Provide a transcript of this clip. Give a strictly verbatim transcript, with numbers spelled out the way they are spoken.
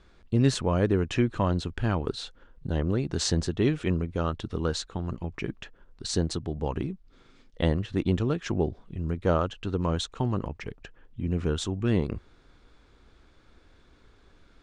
In this way, there are two kinds of powers, namely the sensitive in regard to the less common object, the sensible body, and the intellectual in regard to the most common object, universal being.